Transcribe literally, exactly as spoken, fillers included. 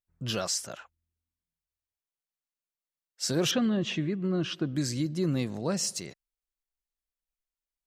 Джастер. Совершенно очевидно, что без единой власти